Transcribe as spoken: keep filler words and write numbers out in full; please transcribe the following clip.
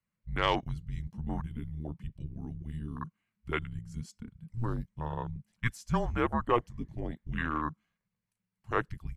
now it was being promoted and more people were aware that it existed. Right. Um, it still never got to the point where practically